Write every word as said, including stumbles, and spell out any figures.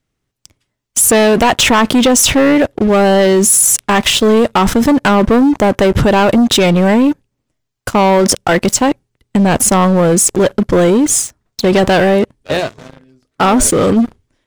So that track you just heard was actually off of an album that they put out in January called Architect, and that song was Lit Ablaze. Did I get that right? Yeah. Awesome.